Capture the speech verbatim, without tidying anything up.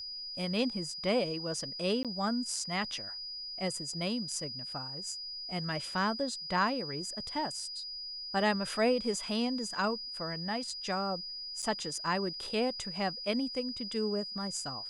and in his day was an A one snatcher, as his name signifies, and my father's diaries attest. But I'm afraid his hand is out for a nice job such as I would care to have anything to do with myself.